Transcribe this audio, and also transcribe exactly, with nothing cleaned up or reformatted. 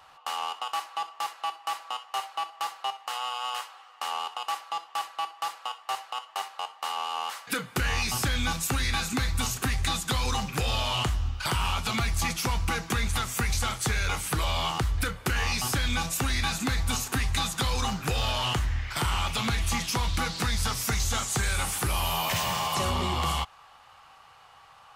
The bass and the tweeters make the speakers go to war. Ah, the mighty trumpet brings the freaks out to the floor. The bass and the tweeters make the speakers go to war. Ah, the mighty trumpet brings the freaks out to the floor. Tell me